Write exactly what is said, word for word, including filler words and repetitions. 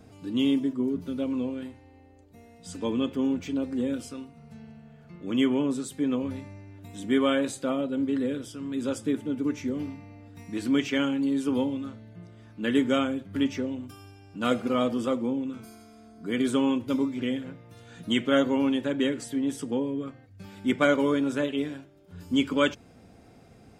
Дни бегут надо мной, словно тучи над лесом. У него за спиной, сбивая стадом белесом, и застыв над ручьем, без мычания и звона, налегают плечом на ограду загона. Горизонт на бугре не проронит о бегстве ни слова, и порой на заре не клочок